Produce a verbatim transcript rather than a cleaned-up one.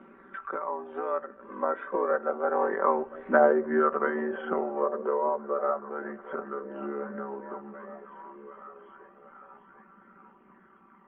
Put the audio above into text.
ئەو زۆر مەشهورە لەبەرەوەی ئەو نایبی ڕئیس و بەردەوام بەرامبەری تەلەڤیزیۆن و